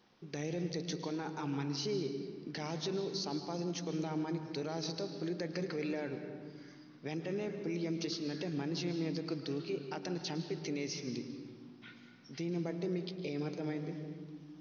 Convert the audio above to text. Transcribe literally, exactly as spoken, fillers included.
ధైర్యం తెచ్చుకున్న ఆ మనిషి గాజును సంపాదించుకుందామని దురాశతో పులి దగ్గరికి వెళ్ళాడు. వెంటనే పులి ఏం చేసిందంటే మనిషి మీదకు దూకి అతను చంపి తినేసింది. దీన్ని బట్టి మీకు ఏమర్థమైంది?